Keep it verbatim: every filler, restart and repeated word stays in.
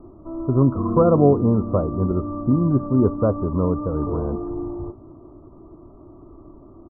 His incredible insight into this fiendishly effective military branch.